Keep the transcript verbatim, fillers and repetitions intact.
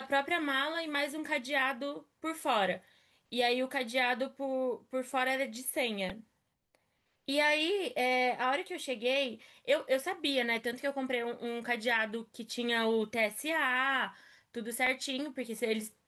própria mala e mais um cadeado por fora. E aí o cadeado por, por fora era de senha. E aí, é, a hora que eu cheguei, eu, eu sabia, né? Tanto que eu comprei um, um cadeado que tinha o T S A, tudo certinho, porque se eles